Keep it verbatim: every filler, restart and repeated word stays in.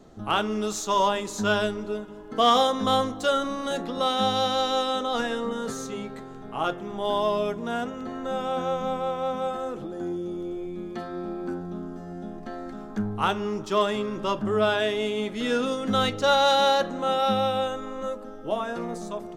And so I said, the mountain glen I'll seek at morning early, and join the brave united men while soft